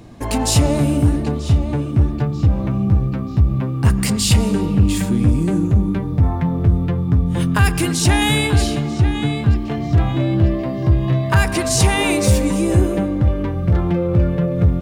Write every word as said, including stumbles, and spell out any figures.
can change. I can change for you. I can change. I can change for you.